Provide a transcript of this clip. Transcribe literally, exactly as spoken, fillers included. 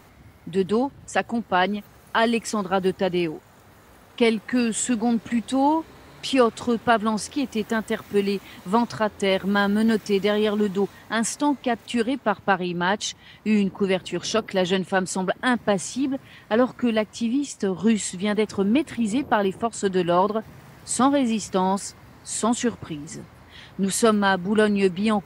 De dos, sa compagne, Alexandra de Taddeo. Quelques secondes plus tôt, Piotr Pawlanski était interpellé, ventre à terre, main menottée derrière le dos, instant capturé par Paris Match. Une couverture choc, la jeune femme semble impassible alors que l'activiste russe vient d'être maîtrisé par les forces de l'ordre, sans résistance, sans surprise. Nous sommes à Boulogne-Billancourt.